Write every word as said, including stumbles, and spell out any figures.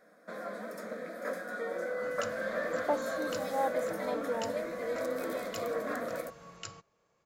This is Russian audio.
Спасибо, радость моя.